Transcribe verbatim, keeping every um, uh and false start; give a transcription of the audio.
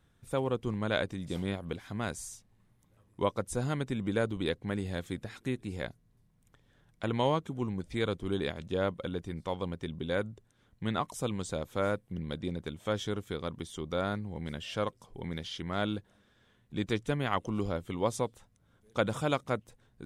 ثورة ملأت الجميع بالحماس، وقد ساهمت البلاد بأكملها في تحقيقها. المواكب المثيرة للإعجاب التي انتظمت البلاد من أقصى المسافات من مدينة الفاشر في غرب السودان ومن الشرق ومن الشمال لتجتمع كلها في الوسط، قد خلقت